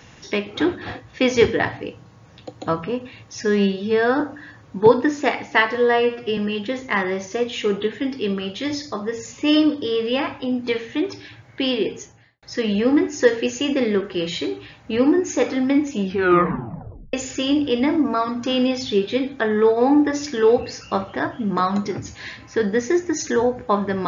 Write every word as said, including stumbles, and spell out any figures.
respect to physiography. Okay, so here both the sa satellite images, as I said, show different images of the same area in different periods. So humans, so if we see the location, human settlements here is seen in a mountainous region along the slopes of the mountains. So this is the slope of the